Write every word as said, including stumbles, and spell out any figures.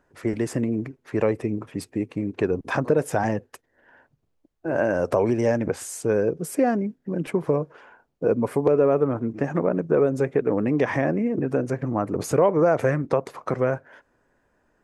في listening، في writing، في speaking كده. امتحان ثلاث ساعات. آه طويل يعني، بس آه بس يعني بنشوفها. المفروض بقى ده بعد ما نمتحنه بقى نبدأ بقى نذاكر وننجح، يعني نبدأ نذاكر المعادلة. بس رعب بقى، فاهم؟ تقعد تفكر بقى